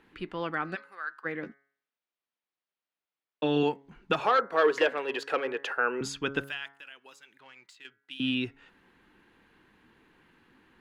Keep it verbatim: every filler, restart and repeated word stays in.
people around them who are greater. Oh, the hard part was definitely just coming to terms with the fact that I wasn't going to be